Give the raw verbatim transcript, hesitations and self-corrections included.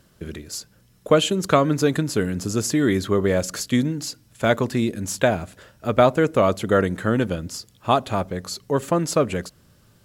Activities. Questions, Comments, and Concerns is a series where we ask students, faculty, and staff about their thoughts regarding current events, hot topics, or fun subjects.